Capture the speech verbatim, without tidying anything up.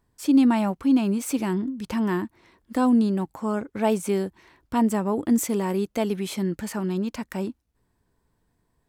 सिनेमायाव फैनायनि सिगां बिथाङा गावनि नखर रायजो, पान्जाबआव ओनसोलारि टेलिभिजन फोसावनायनि थाखाय